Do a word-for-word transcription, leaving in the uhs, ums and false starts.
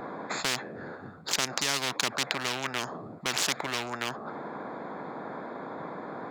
fe. Santiago capítulo uno, versículo uno.